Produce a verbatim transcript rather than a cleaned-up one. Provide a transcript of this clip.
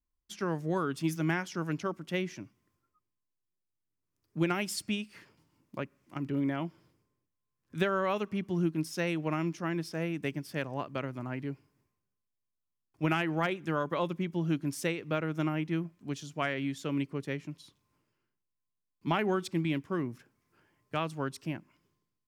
master of words. He's the master of interpretation. When I speak, like I'm doing now, there are other people who can say what I'm trying to say. They can say it a lot better than I do. When I write, there are other people who can say it better than I do, which is why I use so many quotations. My words can be improved. God's words can't.